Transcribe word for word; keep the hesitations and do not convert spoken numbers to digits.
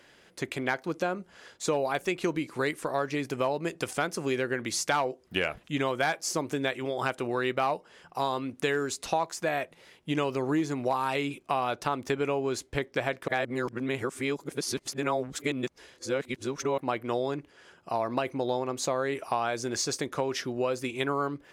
to connect with them. So I think he'll be great for R J's development. Defensively, they're going to be stout. Yeah. You know, that's something that you won't have to worry about. Um, there's talks that, you know, the reason why uh, Tom Thibodeau was picked the head coach, you know, Mike Nolan, or Mike Malone, I'm sorry, uh, as an assistant coach who was the interim